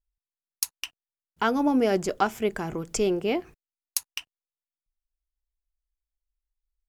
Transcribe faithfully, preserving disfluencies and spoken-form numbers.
Ang'o momiyo Jo-Afrika rotenge?